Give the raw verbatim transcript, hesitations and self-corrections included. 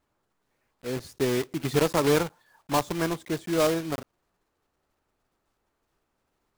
Este, y quisiera saber más o menos qué ciudades me